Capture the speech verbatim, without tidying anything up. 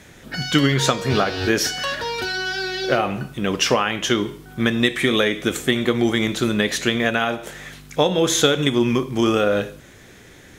doing something like this, um, you know, trying to manipulate the finger moving into the next string, and I almost certainly will will uh,